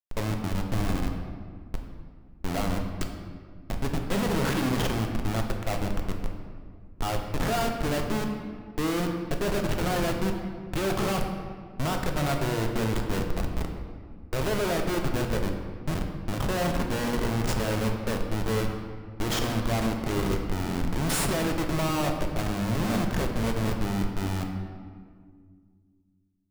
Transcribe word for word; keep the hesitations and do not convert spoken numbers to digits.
איזה דרכים יש מבחינת הצו הזה? אז אחד, להגיד, הדרך הראשונה היא להגיד גיאוגרף. מה הכוונה בדרך גיאוגרף? לבוא ולהגיד בדברים. נכון, בישראל יש לנו גם רוסיה לדוגמה, אני מאוד מאוד